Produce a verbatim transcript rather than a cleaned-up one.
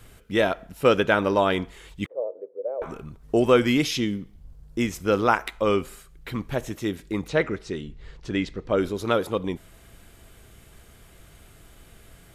yeah, further down the line, you can't live without them. Although the issue is the lack of competitive integrity to these proposals. I know it's not an